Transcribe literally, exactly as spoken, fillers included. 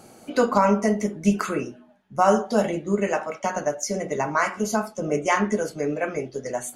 Content Decree, volto a ridurre la portata d'azione della Microsoft mediante lo smembramento della stessa.